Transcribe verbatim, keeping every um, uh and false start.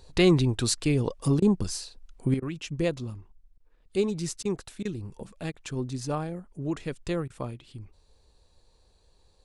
Tending to scale Olympus, we reach Bedlam. Any distinct feeling of actual desire would have terrified him.